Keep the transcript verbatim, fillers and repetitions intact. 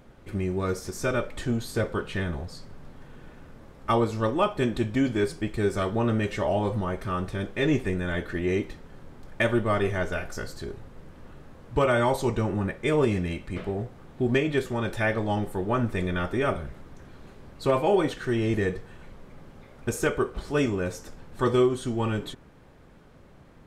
for me was to set up two separate channels. I was reluctant to do this because I want to make sure all of my content, anything that I create, everybody has access to. But I also don't want to alienate people who may just want to tag along for one thing and not the other. So I've always created a separate playlist for those who wanted to